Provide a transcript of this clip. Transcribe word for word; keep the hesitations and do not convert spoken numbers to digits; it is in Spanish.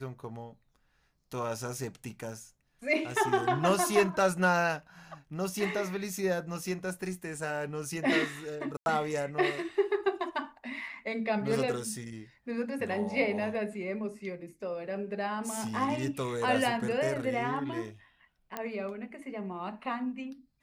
son como todas asépticas. Sí. Así de, no sientas nada, no sientas felicidad, no sientas tristeza, no sientas eh, rabia, no. En cambio, nosotros las, sí. Nosotros eran no. llenas así de emociones, todo era un drama. Sí, Ay, todo era hablando de terrible. drama, había una que se llamaba Candy.